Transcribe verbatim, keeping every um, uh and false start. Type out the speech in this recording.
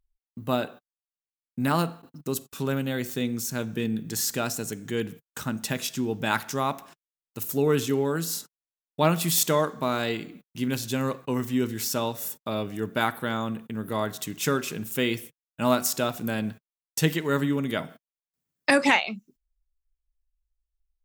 but now that those preliminary things have been discussed as a good contextual backdrop, the floor is yours. Why don't you start by giving us a general overview of yourself, of your background in regards to church and faith and all that stuff, and then take it wherever you want to go. Okay.